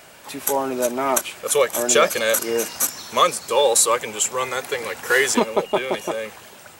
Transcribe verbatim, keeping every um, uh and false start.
too far into that notch. That's why I keep checking it. Yeah. Mine's dull, so I can just run that thing like crazy and it won't do anything.